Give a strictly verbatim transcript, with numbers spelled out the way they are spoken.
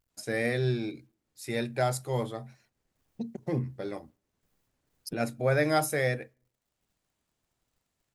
hacer ciertas cosas, perdón, las pueden hacer